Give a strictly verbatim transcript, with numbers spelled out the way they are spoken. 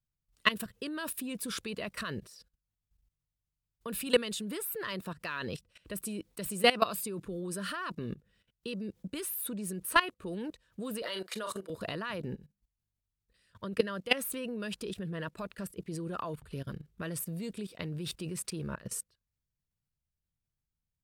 einfach immer viel zu spät erkannt. Und viele Menschen wissen einfach gar nicht, dass die, dass sie selber Osteoporose haben. Eben bis zu diesem Zeitpunkt, wo sie einen Knochenbruch erleiden. Und genau deswegen möchte ich mit meiner Podcast-Episode aufklären, weil es wirklich ein wichtiges Thema ist.